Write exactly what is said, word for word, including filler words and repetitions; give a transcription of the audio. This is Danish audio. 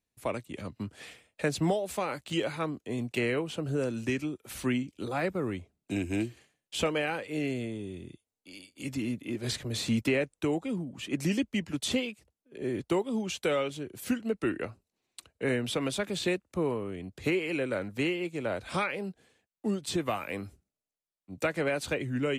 far, der giver ham dem. Hans morfar giver ham en gave, som hedder Little Free Library, mm-hmm. som er øh, et, et, et, hvad skal man sige, det er et dukkehus, et lille bibliotek, øh, dukkehusstørrelse, fyldt med bøger, øh, som man så kan sætte på en pæl, eller en væg, eller et hegn, ud til vejen. Der kan være tre hylder